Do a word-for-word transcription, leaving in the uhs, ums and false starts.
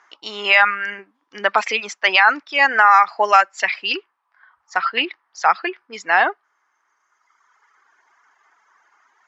И на последней стоянке на Холат Сахиль, Сахиль, Сахиль, не знаю,